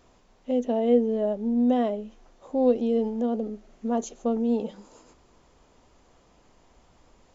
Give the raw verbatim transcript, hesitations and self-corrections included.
It is me who is not much for me.